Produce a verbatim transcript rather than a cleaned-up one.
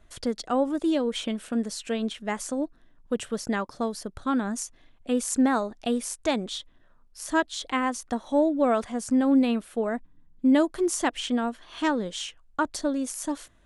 Wafted over the ocean from the strange vessel, which was now close upon us, a smell, a stench, such as the whole world has no name for, no conception of, hellish, utterly suffocating.